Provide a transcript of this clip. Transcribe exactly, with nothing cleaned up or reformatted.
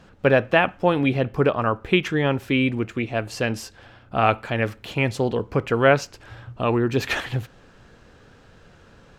But at that point, we had put it on our Patreon feed, which we have since uh, kind of canceled or put to rest. Uh, we were just kind of